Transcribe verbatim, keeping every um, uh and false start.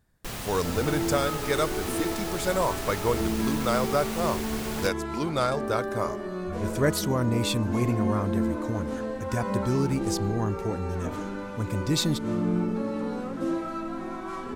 For a limited time, get up to fifty percent off by going to Blue Nile dot com. That's Blue Nile dot com. With threats to our nation waiting around every corner, adaptability is more important than ever. When conditions...